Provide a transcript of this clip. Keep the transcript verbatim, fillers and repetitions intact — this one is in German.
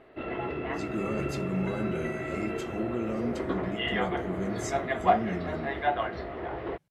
Sie gehört zur Gemeinde Het Hogeland und liegt in der Provinz Groningen.